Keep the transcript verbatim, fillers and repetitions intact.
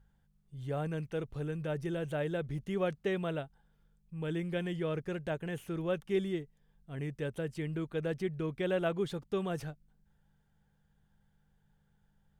यानंतर फलंदाजीला जायला भीती वाटतेय मला. मलिंगाने यॉर्कर टाकण्यास सुरुवात केलीये आणि त्याचा चेंडू कदाचित डोक्याला लागू शकतो माझ्या.